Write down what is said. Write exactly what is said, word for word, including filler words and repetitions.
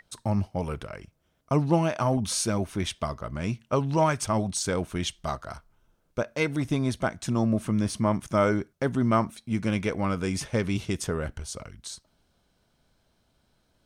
on holiday. A right old selfish bugger, me. A right old selfish bugger. But everything is back to normal from this month, though. Every month you're going to get one of these heavy hitter episodes.